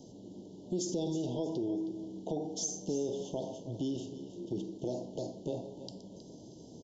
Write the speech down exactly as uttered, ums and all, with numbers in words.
Please tell me how to cook stir fried beef with black pepper.